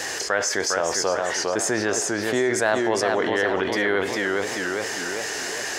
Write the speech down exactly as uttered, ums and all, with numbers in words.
express yourself. So this is just a few examples of what you're able to do if you